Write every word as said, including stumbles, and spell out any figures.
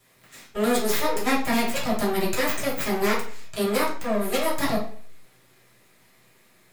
Нужни са две трети от американския сенат и над половината от